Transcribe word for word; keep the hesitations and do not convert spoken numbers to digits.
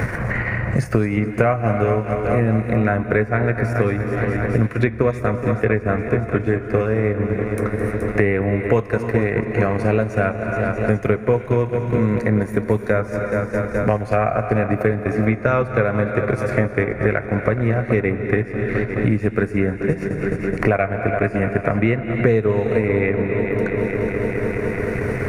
Estoy trabajando en, en la empresa en la que estoy, en un proyecto bastante interesante, un proyecto de, de un podcast que, que vamos a lanzar dentro de poco. En este podcast vamos a, a tener diferentes invitados, claramente pues, gente de la compañía, gerentes y vicepresidentes, claramente el presidente también, pero... Eh,